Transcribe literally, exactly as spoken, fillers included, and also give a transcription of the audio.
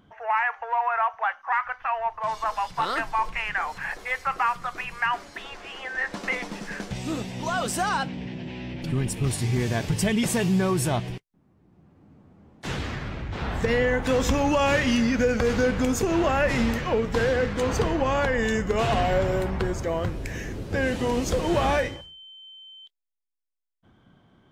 Before I blow it up like Krakatoa blows up a fucking huh? volcano. It's about to be Mount Fiji in this bitch. Blows up? You weren't supposed to hear that. Pretend he said nose up. There goes Hawaii, there, there, there goes Hawaii. Oh, there goes Hawaii, the island is gone. There goes Hawaii.